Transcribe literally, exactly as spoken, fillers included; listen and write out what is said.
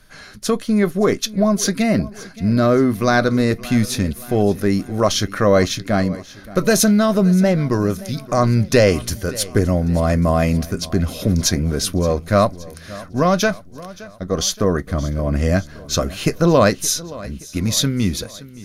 Talking of which, once again, no Vladimir Putin for the Russia-Croatia game. But there's another member of the undead that's been on my mind, that's been haunting this World Cup. Raja, I've got a story coming on here, so hit the lights and give me some music.